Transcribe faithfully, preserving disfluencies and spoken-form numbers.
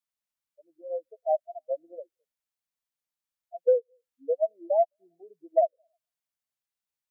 కొన్ని అయితే కార్ఖానా బంద్ కూడా అవుతుంది. అంటే లెవెన్ ల్యాక్స్ ఈ మూడు జిల్లాలు